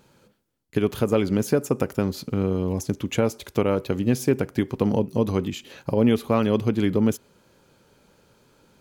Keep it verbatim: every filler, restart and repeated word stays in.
Keď odchádzali z mesiaca, tak ten, vlastne tú časť, ktorá ťa vyniesie, tak ty ju potom odhodíš. A oni ju schválne odhodili do mesiaca.